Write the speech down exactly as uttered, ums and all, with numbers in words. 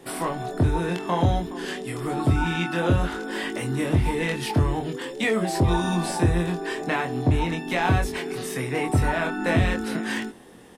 From a good home, you're a leader, and your head is strong. You're exclusive, not many guys can say they tap that.